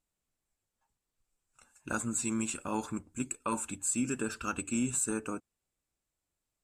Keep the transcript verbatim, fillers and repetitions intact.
Lassen Sie mich auch mit Blick auf die Ziele der Strategie sehr deutlich